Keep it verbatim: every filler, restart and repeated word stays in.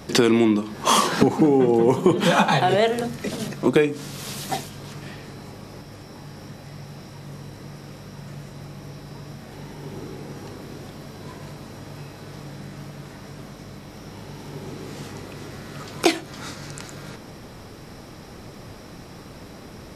Esto del mundo. Uh. A verlo. Ok.